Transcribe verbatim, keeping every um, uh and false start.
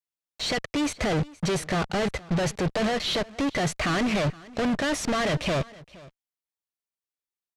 शक्ति स्थल, जिसका अर्थ वस्तुतः शक्ति का स्थान है, उनका स्मारक है।